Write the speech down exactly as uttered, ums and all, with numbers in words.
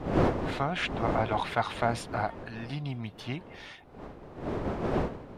Fudge doit alors faire face à l'inimitié.